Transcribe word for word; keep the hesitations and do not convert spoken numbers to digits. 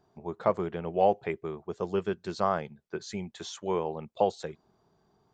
were covered in a wallpaper with a livid design that seemed to swirl and pulsate.